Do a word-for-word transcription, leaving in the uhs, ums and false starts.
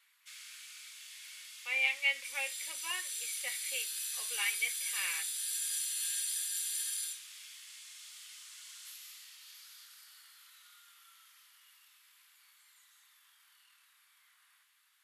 Mae angen rhoi'r cyfan i sychu o flaen y tân.